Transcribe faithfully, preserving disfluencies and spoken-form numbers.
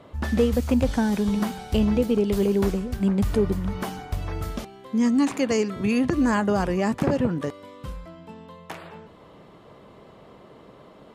ദൈവത്തിൻ്റെ കാരുണ്യം എൻ്റെ വിരലുകളിലൂടെ നിന്നെ തൊടുന്നു. ഞങ്ങൾക്കിടയിൽ വീടും നാടും അറിയാത്തവരുണ്ട്.